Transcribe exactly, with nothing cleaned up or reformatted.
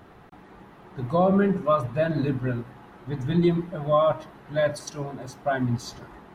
The government was then Liberal, with William Ewart Gladstone as Prime Minister.